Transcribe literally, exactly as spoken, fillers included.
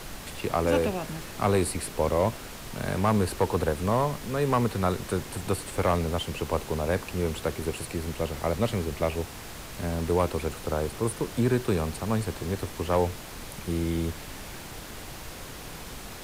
ale, ale jest ich sporo. Mamy spoko drewno, no i mamy te, te, te dosyć feralne w naszym przypadku nalepki. Nie wiem, czy takie ze wszystkich egzemplarzach, ale w naszym egzemplarzu była to rzecz, która jest po prostu irytująca. No niestety mnie to wkurzało i